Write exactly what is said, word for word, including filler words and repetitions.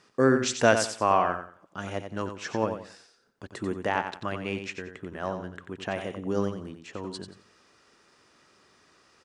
Urged thus far, I had no choice but to adapt my nature to an element which I had willingly chosen.